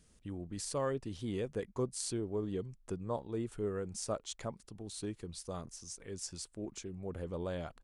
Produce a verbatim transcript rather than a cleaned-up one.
You will be sorry to hear that good Sir William did not leave her in such comfortable circumstances as his fortune would have allowed.